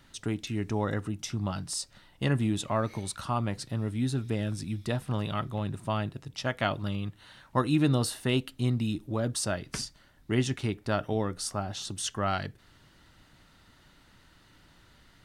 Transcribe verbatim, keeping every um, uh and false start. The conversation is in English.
straight to your door every two months. Interviews, articles, comics, and reviews of bands that you definitely aren't going to find at the checkout lane or even those fake indie websites. razorcake dot org slash subscribe.